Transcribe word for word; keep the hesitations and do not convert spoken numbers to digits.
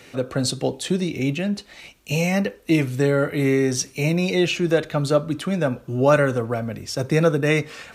the principal to the agent. And if there is any issue that comes up between them, what are the remedies? At the end of the day,